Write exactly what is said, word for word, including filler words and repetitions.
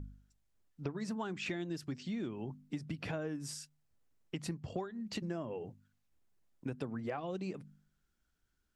The reason why I'm sharing this with you is because it's important to know that the reality of